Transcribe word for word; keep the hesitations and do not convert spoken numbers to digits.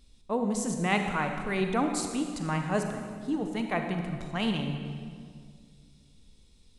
Oh, Missus Magpie, pray don't speak to my husband. He will think I've been complaining.